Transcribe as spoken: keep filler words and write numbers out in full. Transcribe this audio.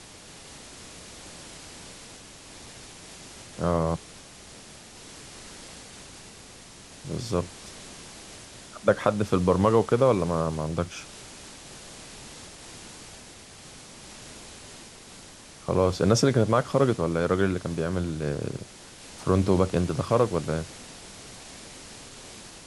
اه بالظبط. عندك حد في البرمجة وكده ولا ما, ما عندكش؟ خلاص، الناس اللي كانت معاك خرجت ولا ايه؟ الراجل اللي كان بيعمل فرونت وباك اند ده خرج ولا ايه؟